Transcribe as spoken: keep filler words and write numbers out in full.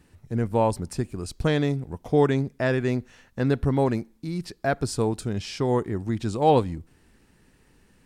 It involves meticulous planning, recording, editing, and then promoting each episode to ensure it reaches all of you.